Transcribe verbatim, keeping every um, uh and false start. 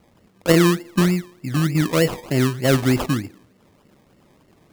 L P, D B S and L J C.